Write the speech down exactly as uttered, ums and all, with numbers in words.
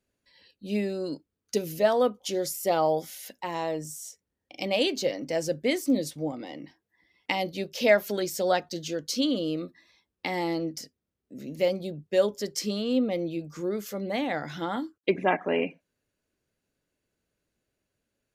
You developed yourself as an agent, as a businesswoman, and you carefully selected your team, and then you built a team and you grew from there, huh? Exactly.